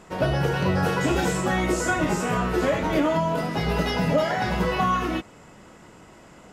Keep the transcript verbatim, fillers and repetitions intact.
To the sweet sunny south, take me home. Where